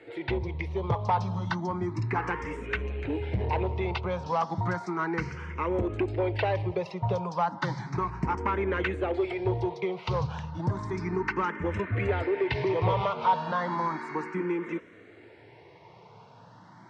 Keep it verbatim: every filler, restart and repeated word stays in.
Today we defend my party where you want me, we gather this. I know they impressed, but I go press on my neck. I want two point five and best ten over ten. So I party now use that way you know go game from. You know say you know bad, but for P R only go. Your mama had nine months, but still named you.